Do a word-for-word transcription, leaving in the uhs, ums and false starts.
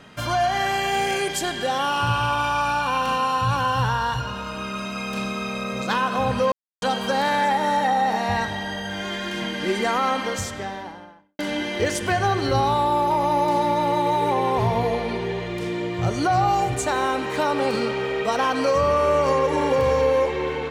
Afraid to die, 'cause I don't know what's up there beyond the sky. It's been a long, a long time coming, but I know